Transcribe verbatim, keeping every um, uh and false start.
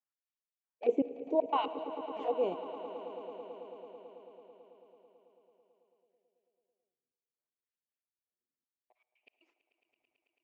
Esse ritual, joguei.